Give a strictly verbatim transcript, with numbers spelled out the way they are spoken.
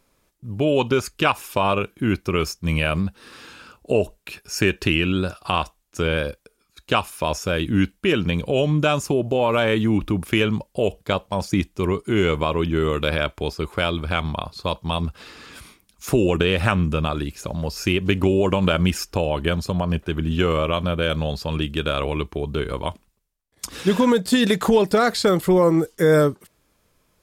både skaffar utrustningen och ser till att eh, skaffa sig utbildning. Om den så bara är YouTube-film och att man sitter och övar och gör det här på sig själv hemma. Så att man får det i händerna liksom och se, begår de där misstagen som man inte vill göra när det är någon som ligger där och håller på att dö, va? Nu kommer en tydlig call to action från eh,